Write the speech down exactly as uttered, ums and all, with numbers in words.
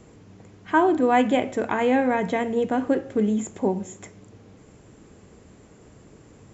how do I get to Ayer Rajah Neighbourhood Police Post